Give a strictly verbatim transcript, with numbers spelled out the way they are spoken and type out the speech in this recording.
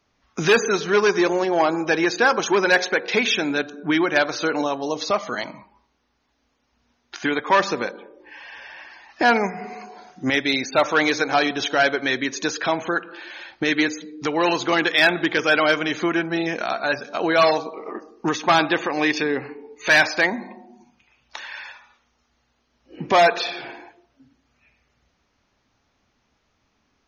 this is really the only one that he established, with an expectation that we would have a certain level of suffering through the course of it. And maybe suffering isn't how you describe it. Maybe it's discomfort. Maybe it's the world is going to end because I don't have any food in me. I, we all respond differently to fasting. But